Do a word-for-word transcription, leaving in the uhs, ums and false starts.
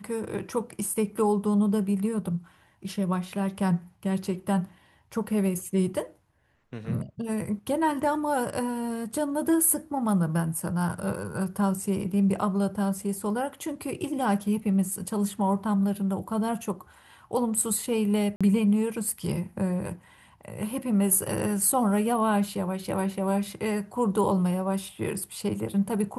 Çünkü çok istekli olduğunu da biliyordum işe başlarken. Gerçekten çok hevesliydin. Hı hı. E, Genelde ama e, canını da sıkmamanı ben sana e, e, tavsiye edeyim, bir abla tavsiyesi olarak. Çünkü illaki hepimiz çalışma ortamlarında o kadar çok olumsuz şeyle bileniyoruz ki e, e, hepimiz e, sonra yavaş yavaş yavaş yavaş e, kurdu olmaya başlıyoruz bir şeylerin. Tabii